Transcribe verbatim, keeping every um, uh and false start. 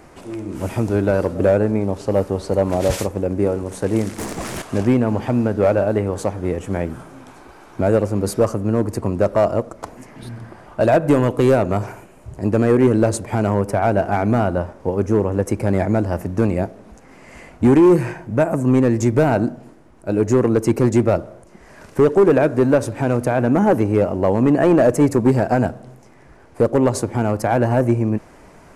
والحمد لله رب العالمين، والصلاة والسلام على أشرف الأنبياء والمرسلين نبينا محمد وعلى آله وصحبه أجمعين. معذرة بس باخذ من وقتكم دقائق. العبد يوم القيامة عندما يريه الله سبحانه وتعالى أعماله وأجوره التي كان يعملها في الدنيا، يريه بعض من الجبال، الأجور التي كالجبال، فيقول العبد الله سبحانه وتعالى: ما هذه يا الله؟ ومن أين أتيت بها أنا؟ فيقول الله سبحانه وتعالى: هذه من